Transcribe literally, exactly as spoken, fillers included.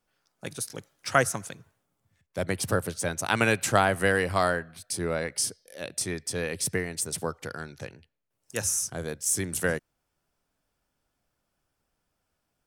Like just like try something. That makes perfect sense. I'm gonna try very hard to uh, ex uh, to to experience this work to earn thing. Yes, uh, it seems very.